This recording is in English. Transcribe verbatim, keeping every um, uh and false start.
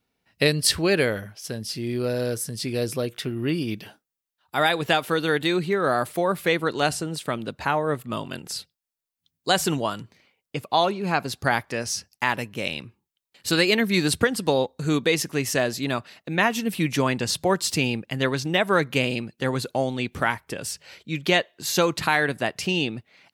And Twitter, since you uh, since you guys like to read. All right, without further ado, here are our four favorite lessons from The Power of Moments. Lesson one, if all you have is practice, add a game. So they interview this principal who basically says, you know, imagine if you joined a sports team and there was never a game, there was only practice. You'd get so tired of that team.